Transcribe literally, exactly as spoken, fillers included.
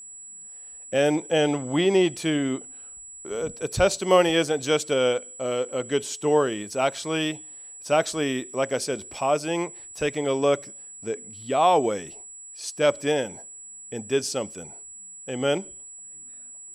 And and we need to, a testimony isn't just a, a, a good story. It's actually, it's actually, like I said, pausing, taking a look that Yahweh stepped in and did something. Amen?